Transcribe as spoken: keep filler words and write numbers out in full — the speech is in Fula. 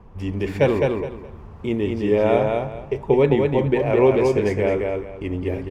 dinde fello ina jeeya e ko waɗi wonɓe aroɓe Sénégal ina jaaji